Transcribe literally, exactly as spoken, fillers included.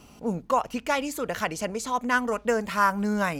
อืมเกาะที่ใกล้ที่สุดอะค่ะดิฉันไม่ชอบนั่งรถเดินทางเหนื่อย